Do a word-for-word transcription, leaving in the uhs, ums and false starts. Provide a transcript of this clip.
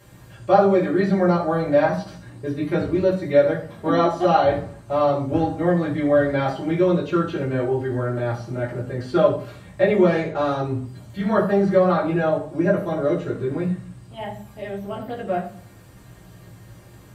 By the way, the reason we're not wearing masks is because we live together. We're outside. Um, we'll normally be wearing masks. When we go in the church in a minute, we'll be wearing masks and that kind of thing. So anyway, um, a few more things going on. You know, we had a fun road trip, didn't we? Yes, it was one for the books.